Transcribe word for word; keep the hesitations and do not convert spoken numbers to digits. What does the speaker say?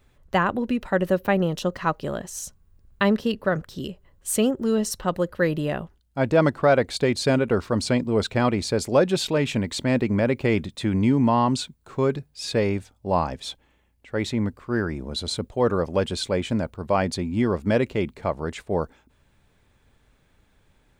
That will be part of the financial calculus. I'm Kate Grumke, Saint Louis Public Radio. A Democratic state senator from Saint Louis County says legislation expanding Medicaid to new moms could save lives. Tracy McCreary was a supporter of legislation that provides a year of Medicaid coverage for